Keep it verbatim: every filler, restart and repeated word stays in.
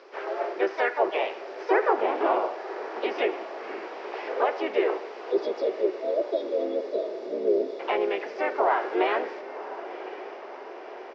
The circle game. Circle game? Oh. You see, what you do is you take your whole finger in your thumb, and you make a circle out of man's